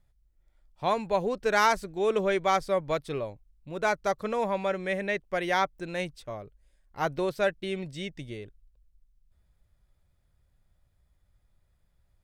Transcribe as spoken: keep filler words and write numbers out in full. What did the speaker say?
हम बहुत रास गोल होयबासँ बचलहुँ मुदा तखनहु हमर मेहनति पर्याप्त नहि छल आ दोसर टीम जीत गेल।